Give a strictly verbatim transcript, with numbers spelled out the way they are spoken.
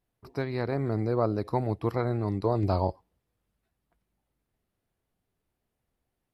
Urtegiaren mendebaldeko muturraren ondoan dago.